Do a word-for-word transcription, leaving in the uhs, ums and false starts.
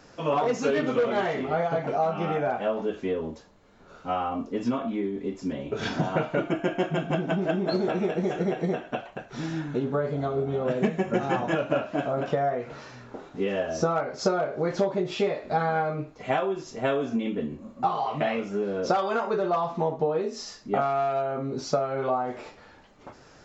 Well, it's a difficult name. I, I, I'll give you that. Uh, Elderfield. Um, it's not you, it's me. Uh, Are you breaking up with me already? Wow. Okay. Yeah. So, so we're talking shit. Um, how was how was Nimbin? Oh, mate. The... So I went up with the Laugh Mob boys. Yeah. Um, so like.